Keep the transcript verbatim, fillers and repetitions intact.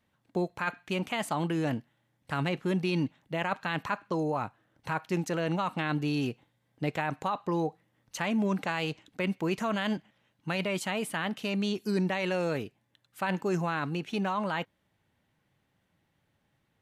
ปลูกผักเพียงแค่สองเดือนทำให้พื้นดินได้รับการพักตัวผักจึงเจริญงอกงามดีในการเพาะปลูกใช้มูลไก่เป็นปุ๋ยเท่านั้นไม่ได้ใช้สารเคมีอื่นใดเลยฟันกุยฮวามีพี่น้องหลาย